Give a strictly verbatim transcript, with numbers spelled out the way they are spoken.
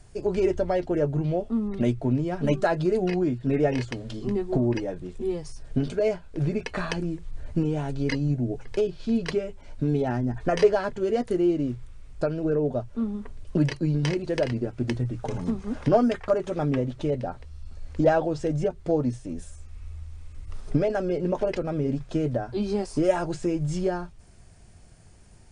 igugirite mai kuria ngurumo na ikunia na itangire uwe ni ria gicungi kuria thi yes ntwe thirikari ni yagirirwo ehinge mianya na ndigatwire atiriri tanu weroga we inherited a dilapidated economy no mekoretwo na mieri kenda ya gucenjia policies mena ni makoretwo na mieri kenda ya gucenjia